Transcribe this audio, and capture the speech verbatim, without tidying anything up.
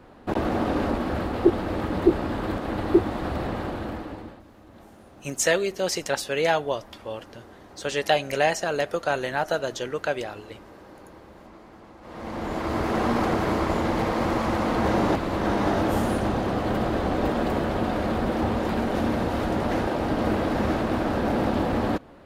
In seguito si trasferì a Watford, società inglese all'epoca allenata da Gianluca Vialli.